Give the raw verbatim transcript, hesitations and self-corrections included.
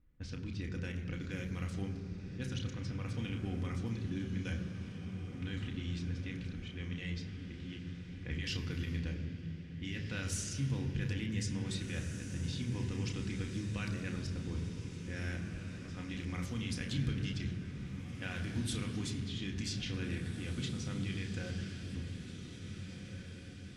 События, когда они пробегают марафон. Ясно, что в конце марафона любого марафона тебе дают медаль. У многих людей есть на стенке, в том числе у меня есть вешалка для медалей. И это символ преодоления самого себя. Это не символ того, что ты победил парня рядом с тобой. На самом деле в марафоне есть один победитель, а бегут сорок восемь тысяч человек. И обычно на самом деле это